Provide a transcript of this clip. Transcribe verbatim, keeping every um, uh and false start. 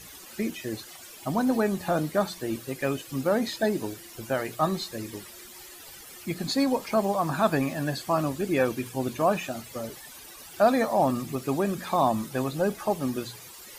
features, and when the wind turned gusty, it goes from very stable to very unstable. You can see what trouble I'm having in this final video before the dry shaft broke. Earlier on, with the wind calm, there was no problem with